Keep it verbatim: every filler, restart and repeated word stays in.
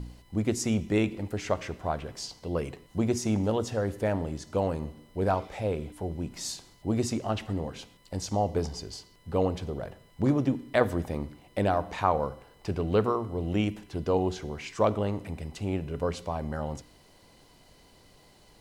We could see big infrastructure projects delayed. We could see military families going without pay for weeks. We could see entrepreneurs and small businesses go into the red. We will do everything in our power to deliver relief to those who are struggling and continue to diversify Maryland's